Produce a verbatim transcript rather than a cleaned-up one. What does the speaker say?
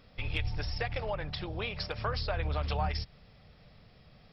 It's the second one in two weeks. The first sighting was on July sixth.